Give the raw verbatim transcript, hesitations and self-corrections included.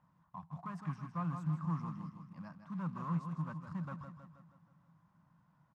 Alors pourquoi est-ce que je vous parle de ce micro aujourd'hui? Eh bien, tout d'abord, il se trouve à très bas prix.